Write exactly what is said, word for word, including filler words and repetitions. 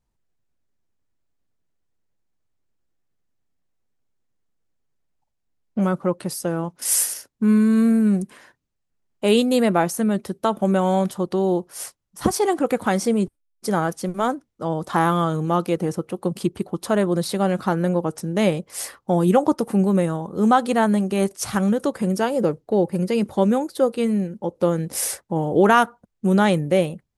정말 그렇겠어요. 음, A님의 말씀을 듣다 보면 저도 사실은 그렇게 관심이 있진 않았지만, 어, 다양한 음악에 대해서 조금 깊이 고찰해보는 시간을 갖는 것 같은데, 어, 이런 것도 궁금해요. 음악이라는 게 장르도 굉장히 넓고 굉장히 범용적인 어떤, 어, 오락 문화인데,